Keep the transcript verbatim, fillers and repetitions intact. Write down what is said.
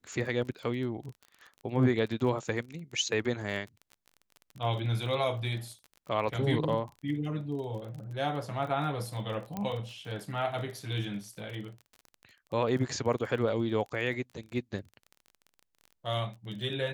فيها جامد قوي و... وهما بيجددوها فاهمني، مش سايبينها يعني. اه بينزلوا لها ابديتس. على كان في طول برضه اه في برضه لعبة سمعت عنها بس ما جربتهاش، اسمها ابيكس ليجندز تقريبا. اه ايبكس برضو حلوة قوي، دي واقعية جدا جدا. اه ودي اللي